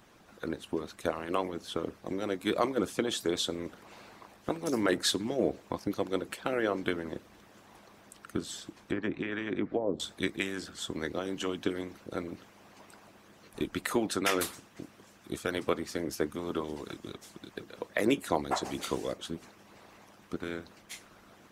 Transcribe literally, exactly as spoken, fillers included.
and it's worth carrying on with. So I'm going to get, I'm going to finish this, and I'm going to make some more. I think I'm going to carry on doing it, because it, it, it, it was, it is something I enjoy doing, and it'd be cool to know if, if anybody thinks they're good, or, or any comments would be cool, actually. But uh,